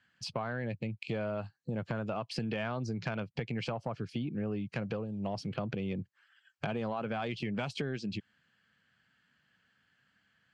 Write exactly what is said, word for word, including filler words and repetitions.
inspiring. I think, uh, you know, kind of the ups and downs and kind of picking yourself off your feet and really kind of building an awesome company and adding a lot of value to investors and to